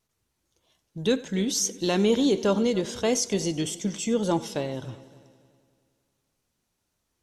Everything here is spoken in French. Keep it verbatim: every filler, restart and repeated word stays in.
De plus, la mairie est ornée de fresques et de sculptures en fer.